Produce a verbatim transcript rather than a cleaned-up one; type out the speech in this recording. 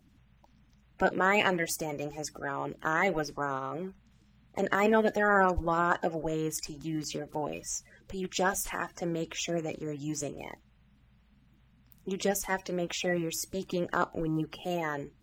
but my understanding has grown. I was wrong. And I know that there are a lot of ways to use your voice, but you just have to make sure that you're using it. You just have to make sure you're speaking up when you can